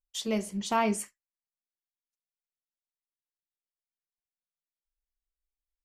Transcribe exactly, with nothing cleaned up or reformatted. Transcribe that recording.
مش لازم، مش عايزة.